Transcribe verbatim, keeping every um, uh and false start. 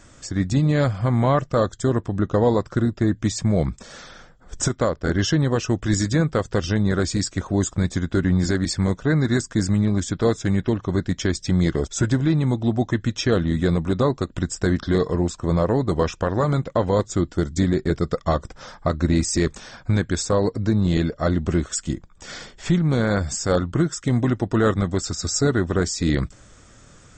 В середине марта актер опубликовал открытое письмо. Цитата. «Решение вашего президента о вторжении российских войск на территорию независимой Украины резко изменило ситуацию не только в этой части мира. С удивлением и глубокой печалью я наблюдал, как представители русского народа, ваш парламент, овацией утвердили этот акт агрессии», написал Даниэль Альбрехтский. Фильмы с Альбрехтским были популярны в СССР и в России.